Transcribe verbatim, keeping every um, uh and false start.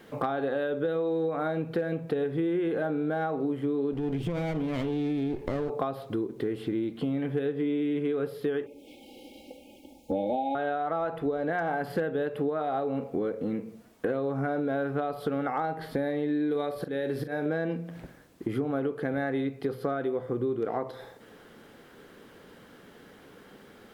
قد أبوا أن تنتفي أما وجود الجامع أو قصد تشريك ففيه والسع وغايرت وناسبت واو وإن أوهم فصل عكسا الوصل الزمن جمل كمال الاتصال وحدود العطف.